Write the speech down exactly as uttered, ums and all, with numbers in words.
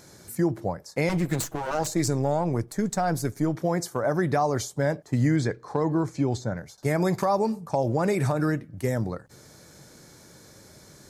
fuel points. And you can score all season long with two times the fuel points for every dollar spent to use at Kroger Fuel Centers. Gambling problem? Call one eight hundred gambler.